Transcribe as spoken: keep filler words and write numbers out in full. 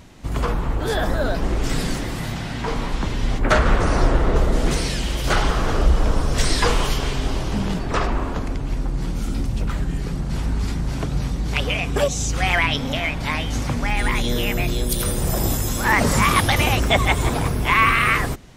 I swear I hear it. I swear I hear it. What's happening?